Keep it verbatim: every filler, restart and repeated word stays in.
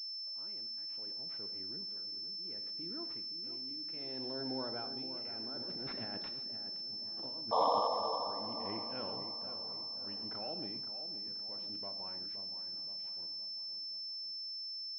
I am actually also a realtor with E X P Realty, and you can learn more about me and my business at at R E A L, or you can call me. Call me if you have questions about buying or selling.